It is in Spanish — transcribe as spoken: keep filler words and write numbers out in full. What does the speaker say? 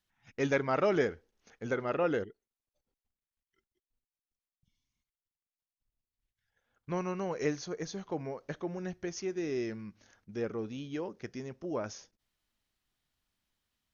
El Dermaroller. El Dermaroller. No, no, no. Eso, eso es como, es como una especie de, mm, de rodillo que tiene púas.